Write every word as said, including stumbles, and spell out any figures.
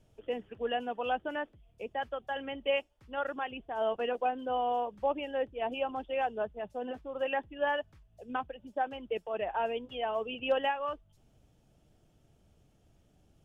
estén circulando por las zonas, está totalmente normalizado, pero cuando vos bien lo decías, íbamos llegando hacia zona sur de la ciudad, más precisamente por avenida Ovidio Lagos,